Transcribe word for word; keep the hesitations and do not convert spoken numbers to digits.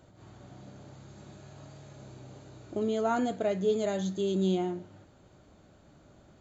у миланы про день рождения